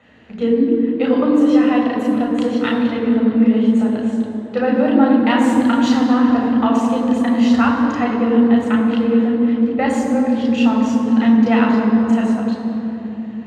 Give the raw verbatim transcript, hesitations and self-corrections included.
Beginnen, ihre Unsicherheit, als sie plötzlich Anklägerin im Gerichtssaal ist. Dabei würde man im ersten Anschein nach davon ausgehen, dass eine Strafverteidigerin als Anklägerin die bestmöglichen Chancen in einem derartigen Prozess hat.